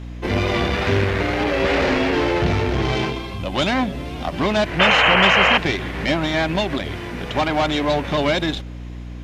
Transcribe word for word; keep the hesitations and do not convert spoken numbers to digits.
The winner, a brunette miss from Mississippi, Mary Ann Mobley. The twenty-one-year-old co-ed is